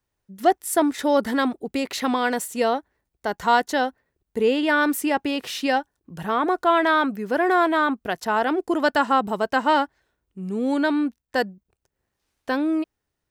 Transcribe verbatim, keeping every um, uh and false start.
द्वत्संशोधनम् उपेक्षमाणस्य तथा च प्रेयांसि अपेक्ष्य भ्रामकाणां विवरणानां प्रचारं कुर्वतः भवतः नूनं तत् तङ्